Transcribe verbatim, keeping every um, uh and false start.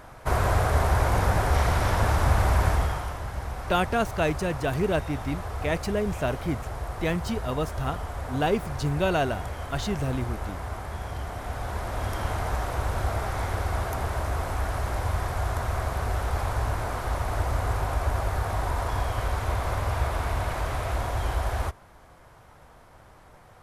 टाटा स्कायच्या जाहिरातीतील कॅचलाईनसारखीच त्यांची अवस्था लाईफ झिंगालाला अशी झाली होती.